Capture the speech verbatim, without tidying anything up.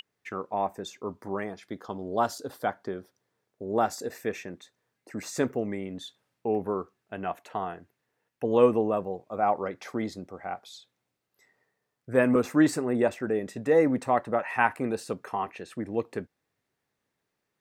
your office or branch become less effective, less efficient through simple means over enough time, below the level of outright treason perhaps. Then most recently, yesterday and today, we talked about hacking the subconscious. We looked at